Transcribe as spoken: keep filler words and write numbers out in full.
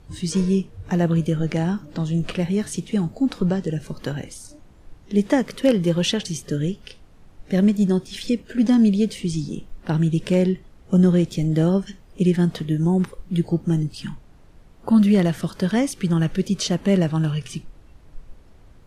fusillés à l'abri des regards dans une clairière située en contrebas de la forteresse. L'état actuel des recherches historiques permet d'identifier plus d'un millier de fusillés, parmi lesquels Honoré Etienne d'Orve et les vingt-deux membres du groupe Manoukian. Conduits à la forteresse, puis dans la petite chapelle avant leur exécution,